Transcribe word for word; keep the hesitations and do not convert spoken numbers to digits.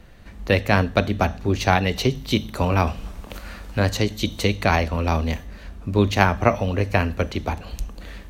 แต่การปฏิบัติบูชาเนี่ยใช้จิตของเรานะใช้จิตใช้กายของเราเนี่ยบูชาพระองค์ด้วยการปฏิบัติ